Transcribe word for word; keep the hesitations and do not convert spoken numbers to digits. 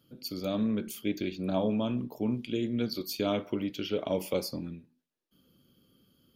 zusammen mit Friedrich Naumann grundlegende sozialpolitische Auffassungen.